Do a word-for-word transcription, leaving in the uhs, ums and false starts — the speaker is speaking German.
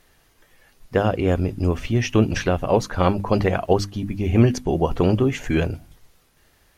Da er mit nur vier Stunden Schlaf auskam, konnte er ausgiebige Himmelsbeobachtungen durchführen.